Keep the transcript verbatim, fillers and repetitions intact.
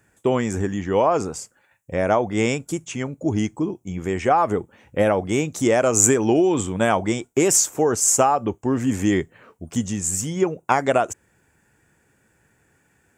questões religiosas, era alguém que tinha um currículo invejável, era alguém que era zeloso, né? Alguém esforçado por viver o que diziam agradar.